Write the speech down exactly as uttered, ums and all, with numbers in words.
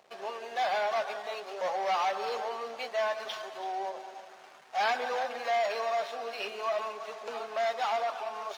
النهار بالليل وهو عليم بذات الصدور. آمنوا بالله ورسوله وأنفقوا مما جعلكم